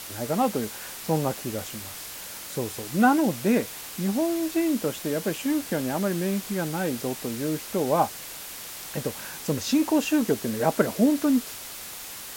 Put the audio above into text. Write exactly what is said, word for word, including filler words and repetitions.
じゃないかなという、そんな気がします。そうそう。なので、日本人としてやっぱり宗教にあまり免疫がないぞという人は、えっと、その新興宗教っていうのはやっぱり本当に